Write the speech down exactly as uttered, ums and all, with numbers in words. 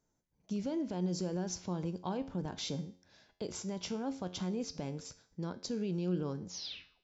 Given Venezuela's falling oil production, it's natural for Chinese banks not to renew loans.